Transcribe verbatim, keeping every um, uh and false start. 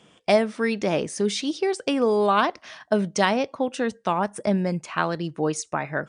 every day. So she hears a lot of diet culture thoughts and mentality voiced by her.